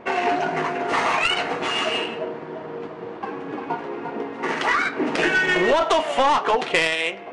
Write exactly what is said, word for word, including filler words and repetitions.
What the fuck? Okay.